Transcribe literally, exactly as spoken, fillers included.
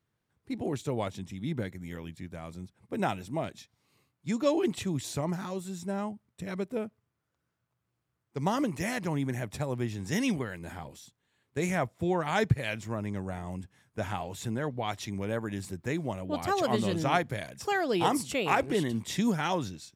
People were still watching T V back in the early two thousands, but not as much. You go into some houses now, Tabitha, the mom and dad don't even have televisions anywhere in the house. They have four iPads running around the house, and they're watching whatever it is that they want to well, watch on those iPads. Clearly, it's I'm, changed. I've been in two houses